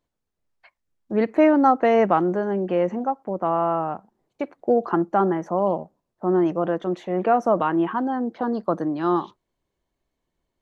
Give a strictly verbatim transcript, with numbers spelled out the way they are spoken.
밀푀유나베 만드는 게 생각보다 쉽고 간단해서 저는 이거를 좀 즐겨서 많이 하는 편이거든요.